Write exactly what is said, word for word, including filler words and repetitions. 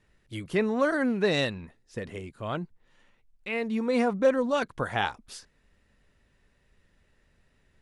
"You can learn then," said Hacon, "and you may have better luck, perhaps."